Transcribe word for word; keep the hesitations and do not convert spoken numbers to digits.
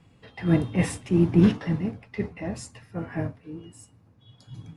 to an S T D clinic to test for herpes.